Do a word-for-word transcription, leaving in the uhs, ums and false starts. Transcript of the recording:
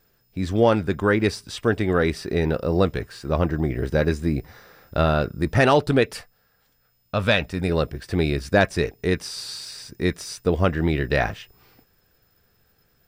He's won the greatest sprinting race in Olympics, the one hundred meters. That is the uh, the penultimate event in the Olympics to me. Is that's it. It's it's the one hundred meter dash.